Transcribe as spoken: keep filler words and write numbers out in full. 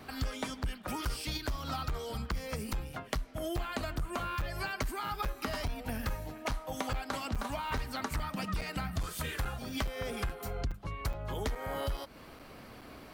I know you've been pushing all alone, yeah. Why not rise and try again? Why not rise and try again? I push it up, yeah. Oh.